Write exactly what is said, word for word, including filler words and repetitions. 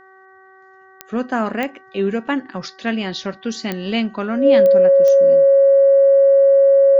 Flota horrek Europan Australian sortu zen lehen kolonia antolatu zuen.